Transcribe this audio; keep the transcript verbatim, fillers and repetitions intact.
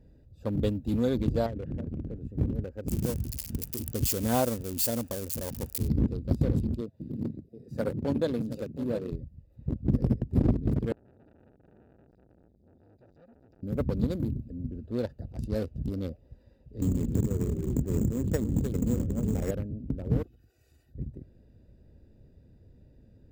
son veintinueve que ya los ejércitos, los envió el ejército, inspeccionaron, revisaron para los trabajos que, que hay que hacer. Así que eh, se responde a la iniciativa de, de, de no respondiendo en, en virtud de las capacidades que tiene el Ministerio de, de Defensa y, ¿no? la gran labor